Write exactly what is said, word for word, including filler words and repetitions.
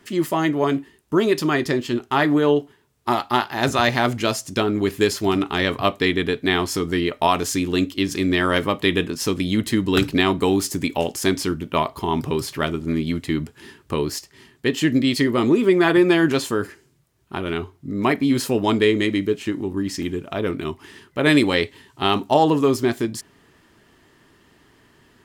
If you find one, bring it to my attention. I will, uh, uh, as I have just done with this one, I have updated it now so the Odyssey link is in there. I've updated it so the YouTube link now goes to the alt censored dot com post rather than the YouTube post. BitChute and DTube, I'm leaving that in there just for, I don't know, might be useful one day. Maybe BitChute will reseed it. I don't know. But anyway, um, all of those methods